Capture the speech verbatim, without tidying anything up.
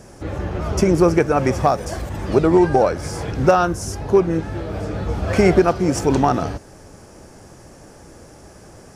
Things was getting a bit hot with the Rude Boys. Dance couldn't keep in a peaceful manner.